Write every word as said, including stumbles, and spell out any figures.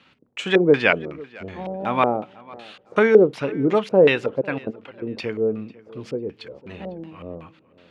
추정되지 않는. 네. 어. 아마 서유럽 사 유럽 사회에서 가장 많이 팔린 책은 성서겠죠. 네. 네. 어.